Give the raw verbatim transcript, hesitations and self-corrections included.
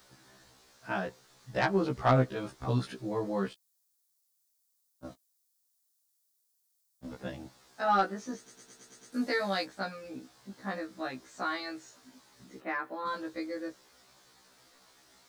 Uh, that was a product of post-World War thing. Oh, this is... Isn't there, like, some kind of, like, science decathlon to figure this